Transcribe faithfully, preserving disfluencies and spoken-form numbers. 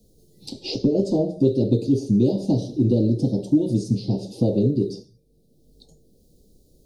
Später wird der Begriff mehrfach in der Literaturwissenschaft verwendet.